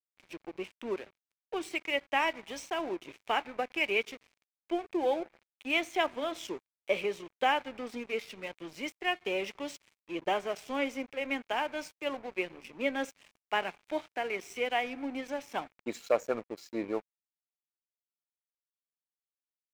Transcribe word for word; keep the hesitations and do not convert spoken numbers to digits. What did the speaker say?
de cobertura. O secretário de Saúde, Fábio Baquerete, pontuou que esse avanço é resultado dos investimentos estratégicos e das ações implementadas pelo governo de Minas para fortalecer a imunização. Isso está sendo possível